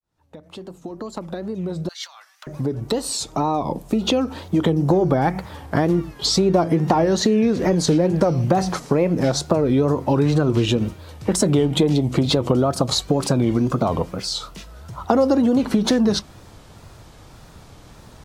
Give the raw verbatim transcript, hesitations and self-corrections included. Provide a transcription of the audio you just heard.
capture the photo. Sometimes we miss the shot. With this uh, feature, you can go back and see the entire series and select the best frame as per your original vision. It's a game-changing feature for lots of sports and event photographers. Another unique feature in this